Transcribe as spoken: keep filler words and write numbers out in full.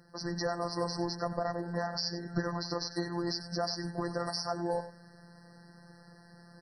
Los villanos los buscan para vengarse, pero nuestros héroes ya se encuentran a salvo.